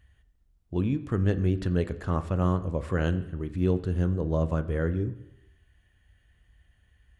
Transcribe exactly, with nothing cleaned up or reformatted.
Will you permit me to make a confidant of a friend and reveal to him the love I bear you?